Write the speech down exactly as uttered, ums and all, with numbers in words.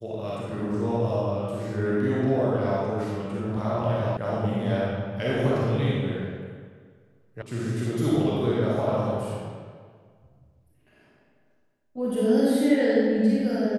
火了，就比如说呃，就是 Billboard 呀，或者什么这种排行榜也好，然后明年哎又换成了另一个人，就是这个最火的歌也在换来换去。我觉得是你这个